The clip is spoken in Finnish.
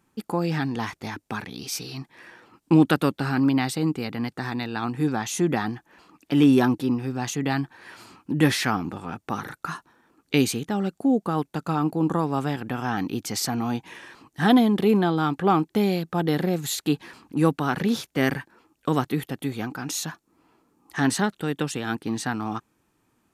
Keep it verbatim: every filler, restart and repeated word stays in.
Aikoi hän lähteä Pariisiin, mutta tottahan minä sen tiedän, että hänellä on hyvä sydän, liiankin hyvä sydän, de chambre parka. Ei siitä ole kuukauttakaan, kun rouva Verdurin itse sanoi, hänen rinnallaan Planté, Paderewski, jopa Richter ovat yhtä tyhjän kanssa. Hän saattoi tosiaankin sanoa,